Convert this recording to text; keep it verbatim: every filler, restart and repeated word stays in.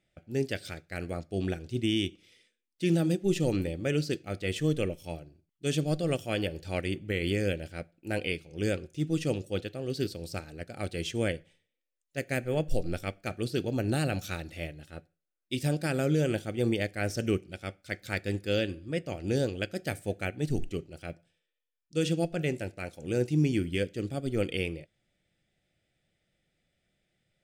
เนื่องจากขาดการวางปมหลังที่ดีจึงทำให้ผู้ชมเนี่ยไม่รู้สึกเอาใจช่วยตัวละครโดยเฉพาะตัวละครอย่างทอริเบเยอร์นะครับนางเอกของเรื่องที่ผู้ชมควรจะต้องรู้สึกสงสารและก็เอาใจช่วยแต่กลายเป็นว่าผมนะครับกลับรู้สึกว่ามันน่ารำคาญแทนนะครับอีกทั้งการเล่าเรื่องนะครับยังมีอาการสะดุดนะครับขาดขาดเกินเกินไม่ต่อเนื่องแล้วก็จับโฟกัสไม่ถูกจุดนะครับโดยเฉพาะประเด็นต่างๆของเรื่องที่มีอยู่เยอะจนภาพยนตร์เองเนี่ย